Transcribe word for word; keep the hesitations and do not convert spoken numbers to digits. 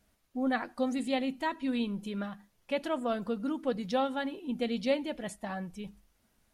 Una convivialità più intima, che trovò in quel gruppo di giovani intelligenti e prestanti.